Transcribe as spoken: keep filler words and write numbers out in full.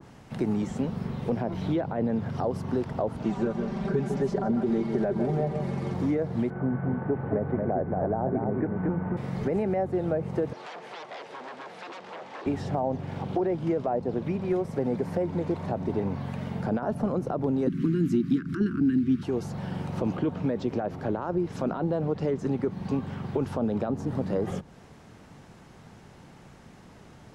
genießen und hat hier einen Ausblick auf diese künstlich angelegte Lagune, hier mitten durch Fläche in Ägypten. Wenn ihr mehr sehen möchtet, schauen oder hier weitere Videos, wenn ihr gefällt mir gibt, habt ihr den Kanal von uns abonniert und dann seht ihr alle anderen Videos vom Club Magic Life Calabi, von anderen Hotels in Ägypten und von den ganzen Hotels